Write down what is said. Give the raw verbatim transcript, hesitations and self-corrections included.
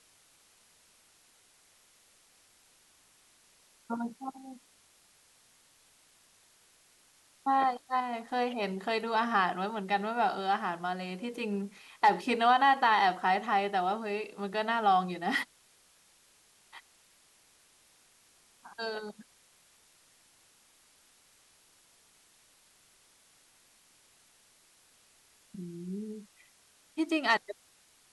อ๋อใช่ใช่ใช่เคยเห็นเคยดูอาหารไว้เหมือนกันว่าแบบเอออาหารมาเลยที่จริงแอบคิดนะว่าหน้าตาแอบคล้ายไทยแต่ว่าเฮ้ยมันก็น่าลองอยู่นะเอออืมที่จริงอาจจะ